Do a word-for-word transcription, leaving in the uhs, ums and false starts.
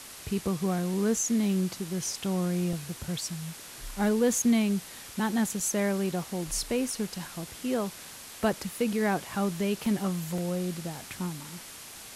people who are listening to the story of the person are listening not necessarily to hold space or to help heal, but to figure out how they can avoid that trauma.